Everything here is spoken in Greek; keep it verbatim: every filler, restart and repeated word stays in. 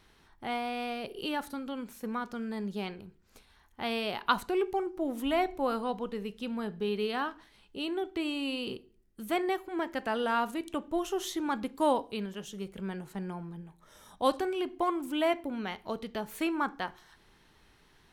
ε, ή αυτών των θυμάτων εν γέννη. Ε, αυτό λοιπόν που βλέπω εγώ από τη δική μου εμπειρία είναι ότι δεν έχουμε καταλάβει το πόσο σημαντικό είναι το συγκεκριμένο φαινόμενο. Όταν λοιπόν βλέπουμε ότι τα θύματα